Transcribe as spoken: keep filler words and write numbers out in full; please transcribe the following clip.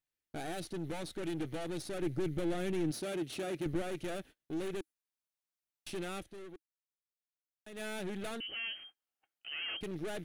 Uh, Aston Boss got into bother, so did Good Baloney, and so did Shaker Breaker. Leader after who lunged and grabbed